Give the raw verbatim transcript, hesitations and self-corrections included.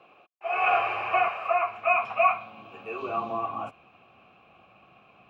The new Elma